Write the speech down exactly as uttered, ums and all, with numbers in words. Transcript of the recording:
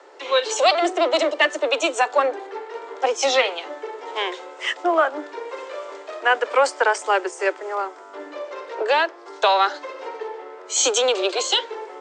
Сегодня мы с тобой будем пытаться победить закон притяжения. М. Ну ладно. Надо просто расслабиться, я поняла. Готово. Сиди, не двигайся.